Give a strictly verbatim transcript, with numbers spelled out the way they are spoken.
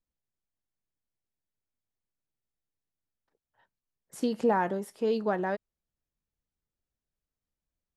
Sí, claro, es que igual a